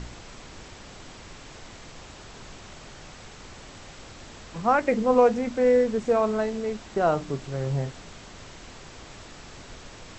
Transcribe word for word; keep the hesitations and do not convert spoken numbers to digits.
हाँ, टेक्नोलॉजी पे जैसे ऑनलाइन में क्या सोच रहे हैं?